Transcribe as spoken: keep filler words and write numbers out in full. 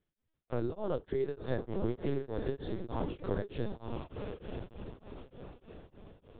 A lot of traders have been waiting for this huge correction.